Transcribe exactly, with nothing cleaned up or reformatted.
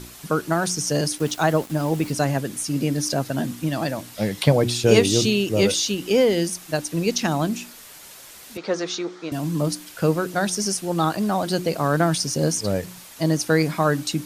pervert narcissist, which I don't know because I haven't seen any stuff, and I'm, you know, I don't. I can't wait to show if you. If she, if it. she is, that's going to be a challenge, because if she, you know, most covert narcissists will not acknowledge that they are a narcissist, right? And it's very hard to